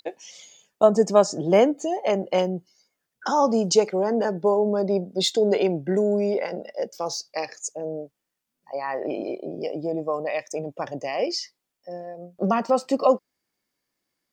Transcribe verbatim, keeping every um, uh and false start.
Want het was lente en, en al die jacaranda bomen die bestonden in bloei. En het was echt een... Nou ja, j- j- jullie wonen echt in een paradijs. Um, maar het was natuurlijk ook